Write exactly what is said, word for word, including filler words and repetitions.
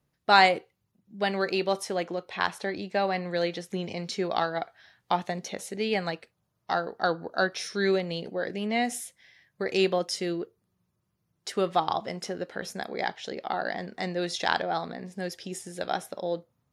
But when we're able to like look past our ego and really just lean into our authenticity and like our our, our true innate worthiness, we're able to to evolve into the person that we actually are. And, and those shadow elements, those pieces of us, the old